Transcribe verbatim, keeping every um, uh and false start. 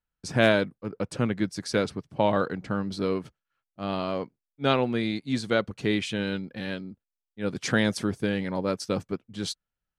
has had a, a ton of good success with P A R in terms of uh, not only ease of application and, you know, the transfer thing and all that stuff, but just